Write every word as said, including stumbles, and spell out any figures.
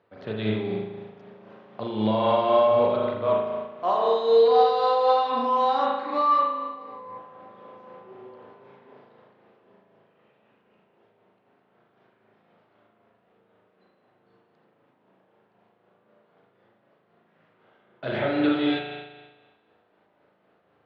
اعتدلوا. الله أكبر. الله أكبر. الحمد لله.